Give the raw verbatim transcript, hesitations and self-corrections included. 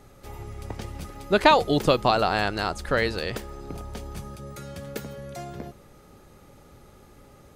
Look how autopilot I am now. It's crazy.